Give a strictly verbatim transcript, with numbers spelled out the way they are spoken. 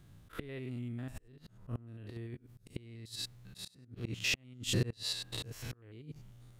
creating method, what I'm going to do is simply change this to three.